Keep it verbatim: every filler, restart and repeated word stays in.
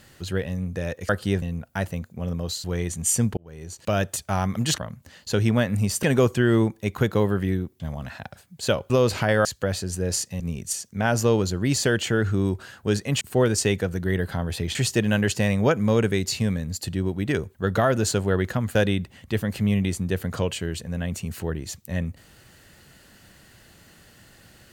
was written that Archaea in, I think, one of the most ways and simple ways, but um, I'm just from. So he went and he's going to go through a quick overview I want to have. So Maslow's hierarchy expresses this in needs. Maslow was a researcher who was interested for the sake of the greater conversation, interested in understanding what motivates humans to do what we do, regardless of where we come from. Studied different communities and different cultures in the nineteen forties. And